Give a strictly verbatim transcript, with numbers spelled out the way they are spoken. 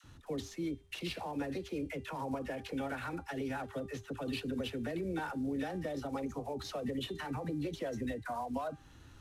پرسی پیش آمده که این اتهامات در کنار هم علیه افراد استفاده شده باشه، ولی معمولا در زمانی که حکم صادر میشه تنها به یکی از این اتهامات